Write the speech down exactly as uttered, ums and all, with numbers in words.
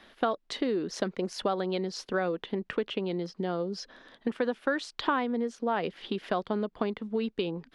felt, too, something swelling in his throat and twitching in his nose, and for the first time in his life he felt on the point of weeping,